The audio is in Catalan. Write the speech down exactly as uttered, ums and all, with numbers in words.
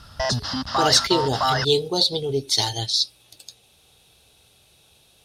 Per escriure en llengües minoritzades.